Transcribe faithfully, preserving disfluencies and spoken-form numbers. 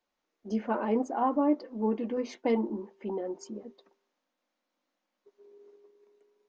Die Vereinsarbeit wurde durch Spenden finanziert.